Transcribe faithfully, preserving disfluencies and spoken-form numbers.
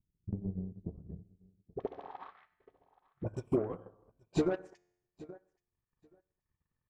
That's a four. So that's